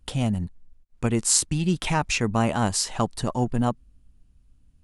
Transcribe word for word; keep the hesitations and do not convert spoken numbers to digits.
cannon, but its speedy capture by us helped to open up